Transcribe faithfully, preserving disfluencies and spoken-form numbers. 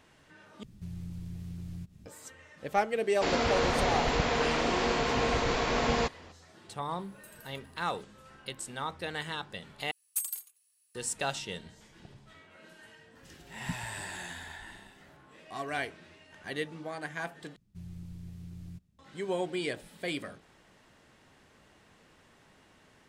If I'm gonna be able to pull this off. Tom, I'm out. It's not gonna happen. End discussion. Alright. I didn't want to have to. You owe me a favor.